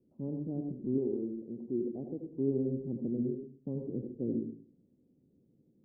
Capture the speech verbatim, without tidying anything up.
Contract brewers include Epic Brewing Company, Funk Estates.